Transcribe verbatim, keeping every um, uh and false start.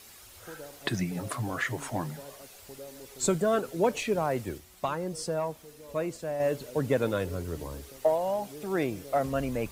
to the infomercial formula. So, Don, what should I do? Buy and sell, place ads, or get a nine hundred line? All three are money-making.